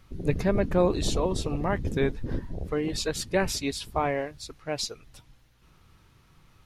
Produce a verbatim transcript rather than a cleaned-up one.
The chemical is also marketed for use as gaseous fire suppressant.